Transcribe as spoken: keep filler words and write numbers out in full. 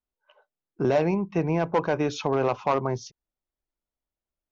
Lenin tenia poc a dir sobre la forma en si.